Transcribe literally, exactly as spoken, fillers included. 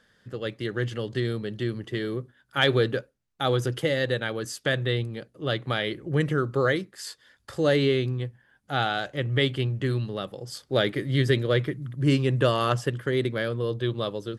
the like the original Doom and Doom two, I would I was a kid and I was spending like my winter breaks playing uh and making Doom levels, like using like being in DOS and creating my own little Doom levels.